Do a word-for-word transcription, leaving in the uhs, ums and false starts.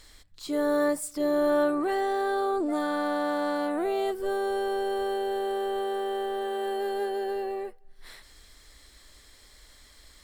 just around the river.